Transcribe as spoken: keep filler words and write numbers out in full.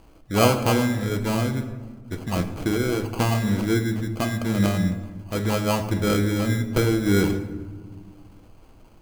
Without telling me about it, if my spirit of time is ready to come to an end, I got out to bed and tell you.